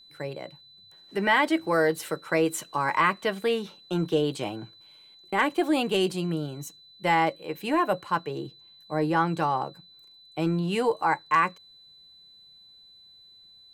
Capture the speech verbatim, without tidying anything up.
created. The magic words for crates are actively engaging. Actively engaging means that if you have a puppy or a young dog and you are actively